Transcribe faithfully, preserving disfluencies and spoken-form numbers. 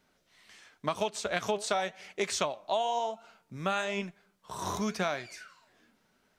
Maar God, en God zei, ik zal al mijn goedheid